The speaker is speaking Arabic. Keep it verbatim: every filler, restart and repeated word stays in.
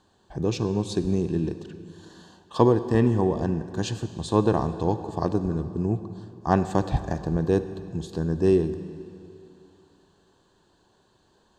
حداشر ونص جنيه للتر. الخبر الثاني هو أن كشفت مصادر عن توقف عدد من البنوك عن فتح اعتمادات مستندية